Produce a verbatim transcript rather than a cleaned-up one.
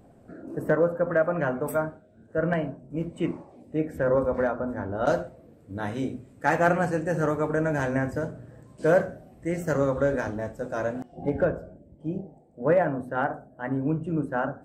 तर सर्वच कपडे आपण घालतो का? तर नाही, निश्चित ते सर्व कपडे आपण घालत नाही. काय कारण असेल ते सर्व कपडे न घालण्याचं? तर ते सर्व कपडे घालण्याचं कारण एकच की वयानुसार आणि उंचीनुसार